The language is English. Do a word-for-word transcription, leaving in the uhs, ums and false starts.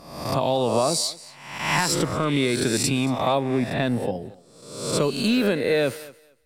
to all of us has to permeate to the team probably tenfold. So even if